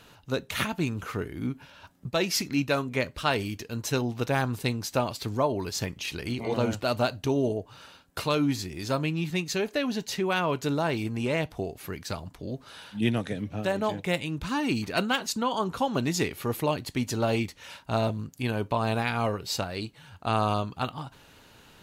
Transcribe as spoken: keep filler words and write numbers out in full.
that cabin crew basically don't get paid until the damn thing starts to roll, essentially, or those that door closes. I mean, you think, so if there was a two-hour delay in the airport, for example, you're not getting paid. They're not yeah. getting paid, and that's not uncommon, is it, for a flight to be delayed, um, you know, by an hour, say. Um, and I,